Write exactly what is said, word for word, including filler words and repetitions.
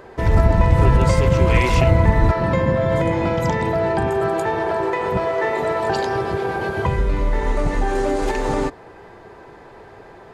for this situation.